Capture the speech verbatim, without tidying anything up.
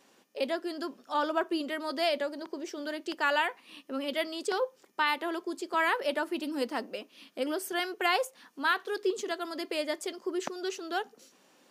এটাও কিন্তু all over প্রিন্টের মধ্যে, এটাও কিন্তু খুবই সুন্দর একটি কালার এবং এটার নিচেও পায়াটা হলো কুচি করা, এটাও ফিটিং হয়ে থাকবে। এগুলো সেম প্রাইস মাত্র তিনশো টাকার মধ্যে পেয়ে যাচ্ছেন, খুবই সুন্দর সুন্দর